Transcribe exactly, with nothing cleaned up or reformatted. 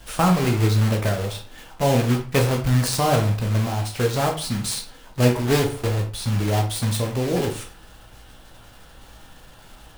Family was in the garret, only it had been silent in the master's absence, like wolf whelps in the absence of the wolf.